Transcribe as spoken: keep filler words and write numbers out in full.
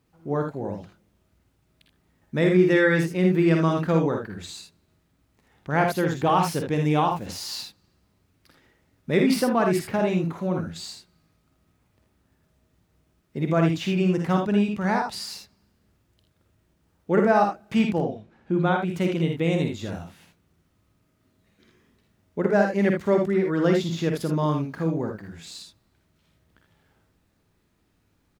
work world. Maybe there is envy among coworkers. Perhaps there's gossip in the office. Maybe somebody's cutting corners. Anybody cheating the company, perhaps? What about people who might be taken advantage of? What about inappropriate relationships among coworkers?